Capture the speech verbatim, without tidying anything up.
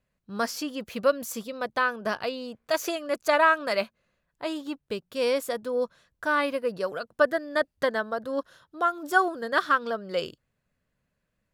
ꯃꯁꯤꯒꯤ ꯐꯤꯚꯝꯁꯤꯒꯤ ꯃꯇꯥꯡꯗ ꯑꯩ ꯇꯁꯦꯡꯅ ꯆꯔꯥꯡꯅꯔꯦ꯫ ꯑꯩꯒꯤ ꯄꯦꯀꯦꯖ ꯑꯗꯨ ꯀꯥꯏꯔꯒ ꯌꯧꯔꯛꯄꯗ ꯅꯠꯇꯅ ꯃꯗꯨ ꯃꯥꯡꯖꯧꯅꯅ ꯍꯥꯡꯂꯝꯂꯦ꯫